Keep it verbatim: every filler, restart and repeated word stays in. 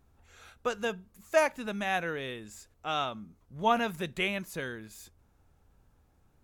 But the fact of the matter is, um, one of the dancers